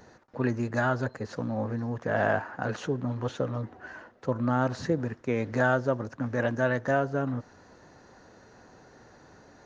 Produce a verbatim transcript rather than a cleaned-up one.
quelli di Gaza che sono venuti a, al sud non possono tornarsi perché Gaza, per andare a Gaza